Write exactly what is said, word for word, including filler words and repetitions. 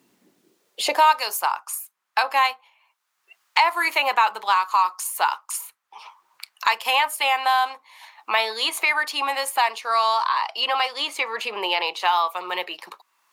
Chicago sucks, okay? Everything about the Blackhawks sucks. I can't stand them. My least favorite team in the Central, uh, you know, my least favorite team in the N H L, if I'm going to be completely